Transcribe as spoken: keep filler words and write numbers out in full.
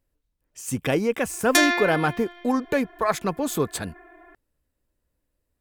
सिकाइएका सबै कुरामाथि उल्टै प्रश्न पो सोध्छन्।